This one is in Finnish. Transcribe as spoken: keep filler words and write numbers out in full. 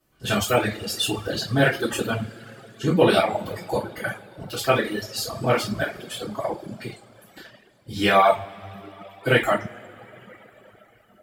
Se on strategisesti suhteellisen merkityksetön. Symboliarvo on toki korkea, mutta strategisesti se on varsin merkityksetön kaupunki. Ja Richard